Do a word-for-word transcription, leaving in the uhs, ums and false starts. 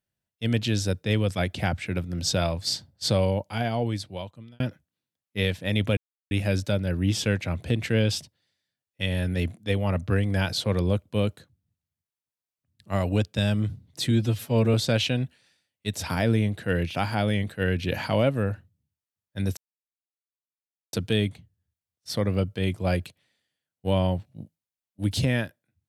images that they would like captured of themselves. So I always welcome that. If anybody has done their research on Pinterest and they, they want to bring that sort of lookbook uh, with them to the photo session, it's highly encouraged. I highly encourage it. However, and it's, it's a big, sort of a big like, well, we can't